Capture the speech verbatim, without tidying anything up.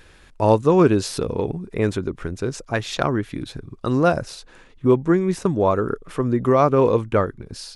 "Although it is so," answered the princess, "I shall refuse him, unless you will bring me some water from the grotto of darkness."